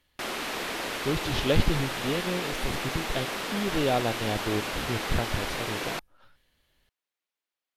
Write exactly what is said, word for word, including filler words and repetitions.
Durch die schlechte Hygiene ist das Gebiet ein idealer Nährboden für Krankheitserreger.